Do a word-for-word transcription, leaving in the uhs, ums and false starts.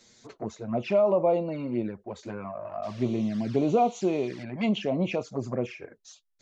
после начала войны или после объявления мобилизации, или меньше, они сейчас возвращаются.